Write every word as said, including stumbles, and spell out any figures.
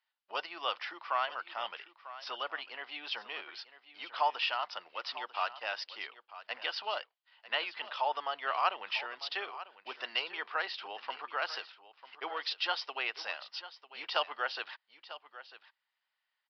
Whether you love true crime or comedy, celebrity interviews or news, you call the shots on what's in your podcast queue. And guess what? Now you can call them on your auto insurance too, with the Name Your Price tool from Progressive. It works just the way it sounds. You tell Progressive, you tell Progressive.